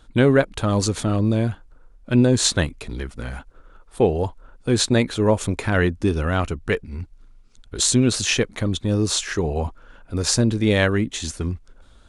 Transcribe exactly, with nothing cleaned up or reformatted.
No reptiles are found there, and no snake can live there, for, though snakes are often carried thither out of Britain, as soon as the ship comes near the shore and the scent of the air reaches them,